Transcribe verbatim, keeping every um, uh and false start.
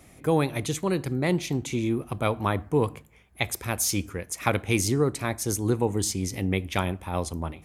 going, I just wanted to mention to you about my book, Expat Secrets, How to Pay Zero Taxes, Live Overseas, and Make Giant Piles of Money.